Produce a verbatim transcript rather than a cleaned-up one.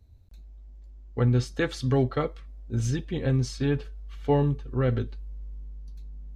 When the Stiffs broke up, Zippy and Sid formed Rabid.